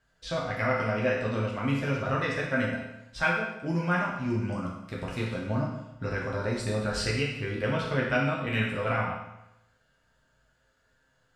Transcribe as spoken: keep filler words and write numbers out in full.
Eso acaba con la vida de todos los mamíferos varones del planeta, salvo un humano y un mono, que por cierto el mono lo recordaréis de otra serie que iremos comentando en el programa.